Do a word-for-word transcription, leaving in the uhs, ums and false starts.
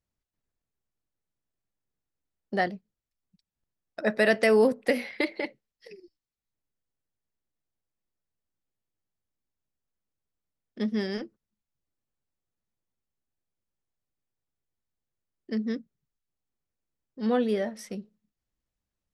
Dale. Espero te guste. Ujú, ujú. Molida, sí.